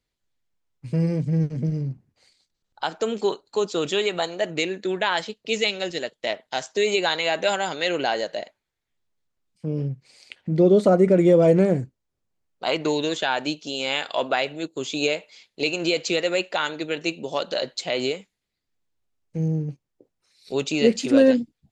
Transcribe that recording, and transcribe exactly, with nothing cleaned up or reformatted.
हम्म हम्म हम्म। अब तुम को, को सोचो, ये बंदा दिल टूटा आशिक किस एंगल से लगता है, हंसते हुए ये गाने गाता है और हमें रुला जाता है। हम्म दो दो शादी करी है भाई ने। भाई दो दो शादी की हैं और वाइफ भी खुशी है, लेकिन ये अच्छी बात है भाई, काम के प्रति बहुत अच्छा है ये, हम्म वो चीज एक अच्छी चीज बात मैं है।